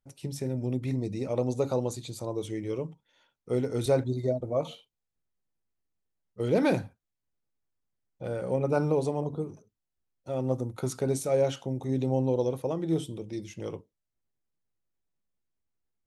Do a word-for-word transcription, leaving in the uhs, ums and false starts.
Kimsenin bunu bilmediği, aramızda kalması için sana da söylüyorum. Öyle özel bir yer var. Öyle mi? Ee, o nedenle o zaman o kız, anladım. Kız Kalesi, Ayaş, Kumkuyu, Limonlu oraları falan biliyorsundur diye düşünüyorum.